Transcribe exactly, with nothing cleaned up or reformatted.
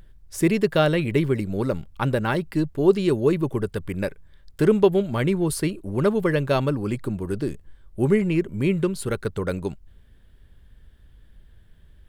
சிறிது கால இடைவெளி மூலம் அந்த நாய்க்கு போதிய ஓய்வு கொடுத்த பின்னர் திரும்பவும் மணி ஓசை உணவு வழங்காமல் ஒலிக்கும் பொழுது உமிழ்நீர் மீண்டும் சுரக்கத் தொடங்கும்.